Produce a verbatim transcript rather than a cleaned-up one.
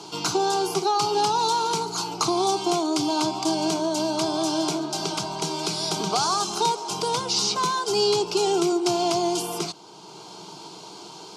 Қызғалдақ құбылады, бақытты шан екеуміз.